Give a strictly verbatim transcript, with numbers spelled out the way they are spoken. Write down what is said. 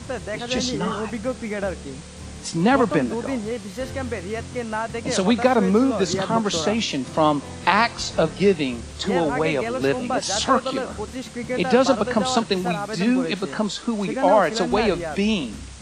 It's never been the goal. And so we've got to move this conversation from acts of giving to a way of living. It's circular. It doesn't become something we do. It becomes who we are. It's a way of being.